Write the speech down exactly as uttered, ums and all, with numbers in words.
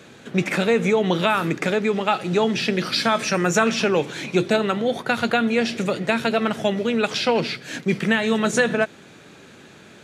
מתקרב יום רע, מתקרב יום רע, יום שנחשב שהמזל שלו יותר נמוך, ככה גם יש, ככה גם אנחנו אמורים לחשוש מפני היום הזה.